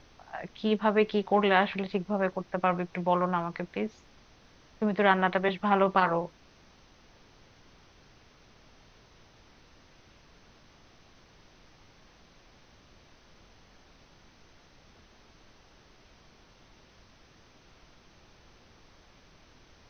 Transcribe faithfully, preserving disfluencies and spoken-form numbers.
আহ, কিভাবে কি করলে আসলে ঠিকভাবে করতে পারবো একটু বলো না আমাকে প্লিজ। তুমি তো রান্নাটা বেশ ভালো পারো।